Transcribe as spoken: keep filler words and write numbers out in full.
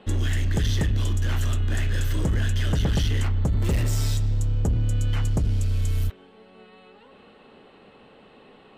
When good shit pulled off a bag before I kill your shit. Yes.